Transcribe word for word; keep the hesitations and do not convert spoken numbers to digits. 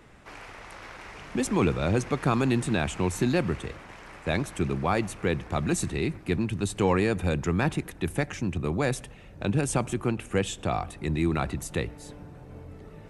Miss Mullova has become an international celebrity, thanks to the widespread publicity given to the story of her dramatic defection to the West and her subsequent fresh start in the United States.